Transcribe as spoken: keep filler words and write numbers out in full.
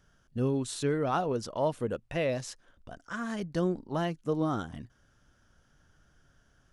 No, sir, I was offered a pass, but I don't like the line.